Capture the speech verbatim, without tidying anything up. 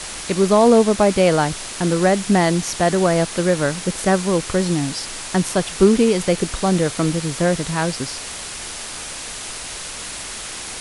It was all over by daylight, and the red men sped away up the river with several prisoners, and such booty as they could plunder from the deserted houses.